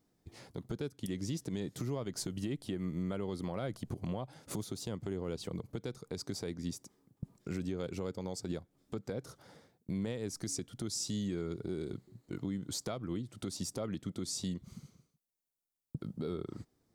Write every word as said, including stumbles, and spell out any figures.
Donc peut-être qu'il existe, mais toujours avec ce biais qui est malheureusement là et qui pour moi fausse aussi un peu les relations. Donc peut-être est-ce que ça existe ? Je dirais, j'aurais tendance à dire peut-être, mais est-ce que c'est tout aussi euh, euh, oui, stable, oui, tout aussi stable et tout aussi euh,